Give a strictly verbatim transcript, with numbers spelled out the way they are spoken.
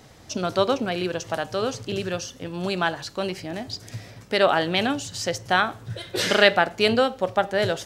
No todos, no hay libros para todos y libros en muy malas condiciones, pero al menos se está repartiendo por parte de los